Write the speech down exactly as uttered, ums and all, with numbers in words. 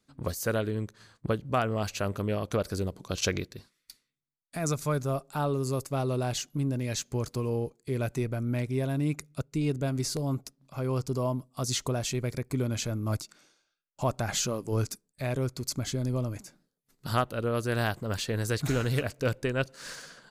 vagy szerelünk, vagy bármi más csinálunk, ami a következő napokat segíti. Ez a fajta áldozatvállalás minden ilyen sportoló életében megjelenik, a tiédben viszont, ha jól tudom, az iskolás évekre különösen nagy hatással volt. Erről tudsz mesélni valamit? Hát erről azért lehetne mesélni, ez egy külön élettörténet.